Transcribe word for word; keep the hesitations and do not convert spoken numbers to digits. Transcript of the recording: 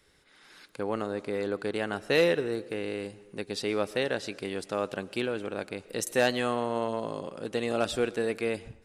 que bueno, de que lo querían hacer, de que, de que se iba a hacer, así que yo estaba tranquilo. Es verdad que este año he tenido la suerte de que